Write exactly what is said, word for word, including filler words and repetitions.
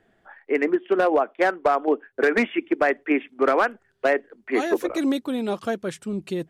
این مثلا واقعا با مو روشی که باید پیش بروند باید پیش ببرند. آیا فکر میکنین آقای پشتون که